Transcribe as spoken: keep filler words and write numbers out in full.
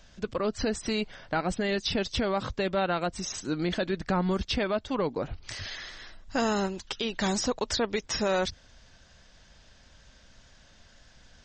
პროცესი, რაღაცნაირად შერჩევა ხდება, რაღაცის მიხედვით გამორჩევა თუ როგორ? კი, განსაკუთრებით